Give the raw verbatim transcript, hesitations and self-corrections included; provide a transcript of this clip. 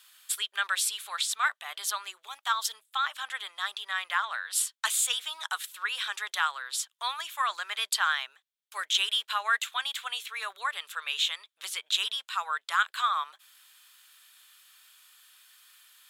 Sleep Number C four Smart Bed is only one thousand five hundred ninety-nine dollars, a saving of three hundred dollars, only for a limited time. For J D Power twenty twenty-three award information, visit j d power dot com.